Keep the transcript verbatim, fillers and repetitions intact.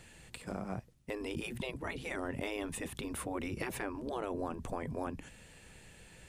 uh, in the evening right here on A M fifteen forty, F M one oh one point one.